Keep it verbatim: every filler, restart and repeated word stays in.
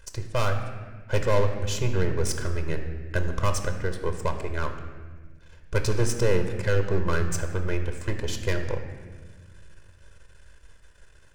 sixty-five, hydraulic machinery was coming in, and the prospectors were flocking out. But to this day, the Caribou mines have remained a freakish gamble.